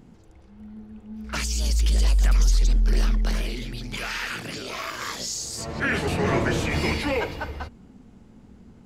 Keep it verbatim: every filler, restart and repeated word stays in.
Así es que ya estamos en plan para eliminarlas. ¡Eso solo he sido yo!